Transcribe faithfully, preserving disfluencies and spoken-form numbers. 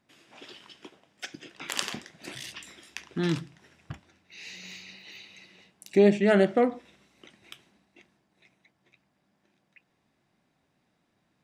Mm. ¿Qué decía Néstor?